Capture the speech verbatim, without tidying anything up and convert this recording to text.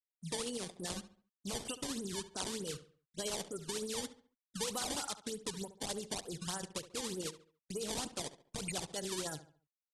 بنی اسلام مشرقی ہندوستان میں غیاث الدین نے دوبارہ اپنی خود مختاری کا اظہار کرتے ہوئے بہار پر قبضہ کر لیا۔